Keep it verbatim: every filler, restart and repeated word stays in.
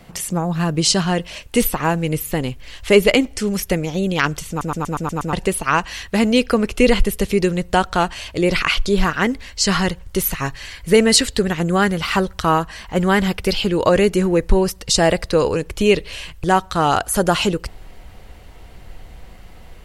تسمعوها بشهر تسعة من السنة. فإذا أنتم مستمعيني عم تسمعوا شهر تسعة بهنيكم كتير رح تستفيدوا من الطاقة اللي رح أحكيها عن شهر تسعة. زي ما شفتوا من عنوان الحلقة، عنوانها كتير حلو أوريدي، هو بوست شاركته وكتير لاقى صدى حلو.